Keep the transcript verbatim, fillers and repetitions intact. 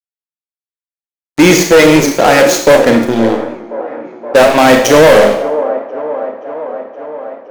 These things I have spoken to you, that my joy